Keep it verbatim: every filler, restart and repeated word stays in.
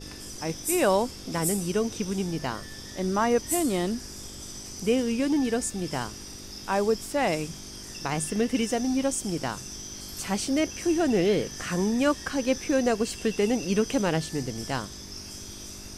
I feel. 나는 이런 기분입니다. In my opinion. 내 의견은 이렇습니다. I would say. 말씀을 드리자면 이렇습니다. 자신의 표현을 강력하게 표현하고 싶을 때는 이렇게 말하시면 됩니다.